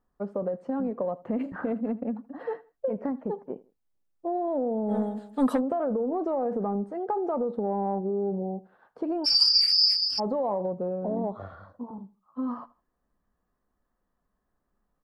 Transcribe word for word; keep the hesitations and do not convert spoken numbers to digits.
벌써 내 취향일 것 같아. 괜찮겠지? 어, 어, 난 감자를 너무 좋아해서 난 찐감자도 좋아하고, 뭐, 튀긴 다 좋아하거든. 어, 어, 아,